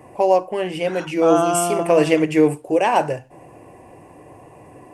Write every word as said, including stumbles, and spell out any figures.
coloca uma gema de ovo em cima, aquela gema Ah, de ovo curada.